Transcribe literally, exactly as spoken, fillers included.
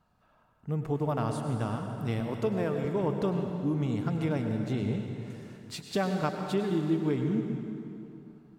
보도가 나왔습니다. 네, 어떤 내용이고 어떤 의미, 한계가 있는지 직장 갑질 일이부의 유,